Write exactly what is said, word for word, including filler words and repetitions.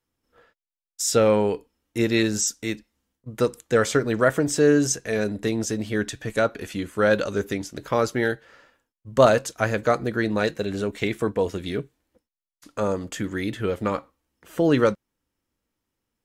So it is it. The, there are certainly references and things in here to pick up if you've read other things in the Cosmere, but I have gotten the green light that it is okay for both of you um, to read who have not fully read.